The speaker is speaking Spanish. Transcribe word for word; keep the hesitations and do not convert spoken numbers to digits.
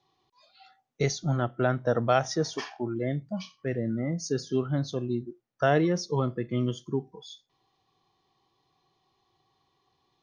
Es una planta herbácea suculenta perenne se surgen solitarias o en pequeños grupos.